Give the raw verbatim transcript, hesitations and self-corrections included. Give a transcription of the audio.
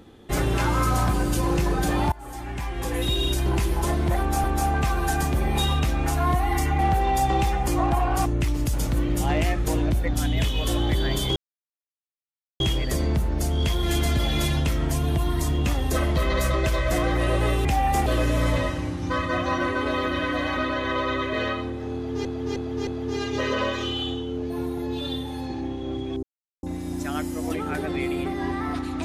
चाट पकौड़ी खाकर रेडी है।